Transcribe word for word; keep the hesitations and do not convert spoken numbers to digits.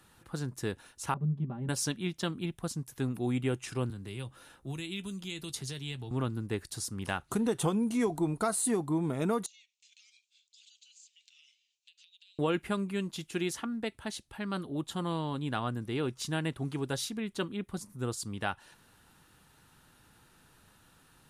퍼센트, 사 분기 마이너스 일 점 일 퍼센트 등 오히려 줄었는데요. 올해 일 분기에도 제자리에 머물렀는데 그쳤습니다. 근데 전기요금, 가스요금, 에너지 월 평균 지출이 삼백팔십팔만 오천 원이 나왔는데요. 지난해 동기보다 십일 점 일 퍼센트 늘었습니다.